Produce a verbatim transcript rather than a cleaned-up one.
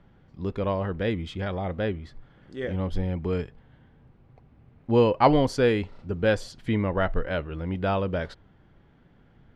look at all her babies. She had a lot of babies. Yeah. You know what I'm saying? But, well, I won't say the best female rapper ever. Let me dial it back.